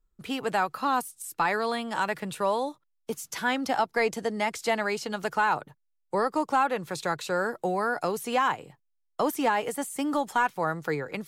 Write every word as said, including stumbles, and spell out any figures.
Pete, without costs spiraling out of control, it's time to upgrade to the next generation of the cloud. Oracle Cloud Infrastructure, or O C I. O C I is a single platform for your information